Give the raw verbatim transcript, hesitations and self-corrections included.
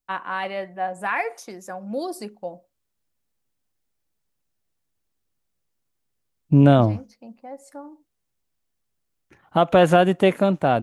a área das artes? É um músico? Não. Gente, quem que é esse homem? Apesar de ter cantado.